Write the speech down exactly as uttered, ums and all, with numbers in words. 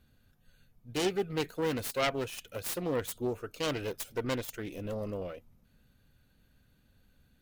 David McLin established a similar school for candidates for the ministry in Illinois.